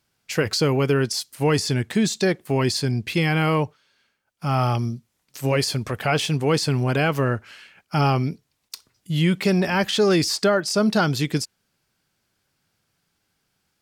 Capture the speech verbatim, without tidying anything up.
trick. So whether it's voice and acoustic, voice and piano, um, voice and percussion, voice and whatever, um, you can actually start, sometimes you could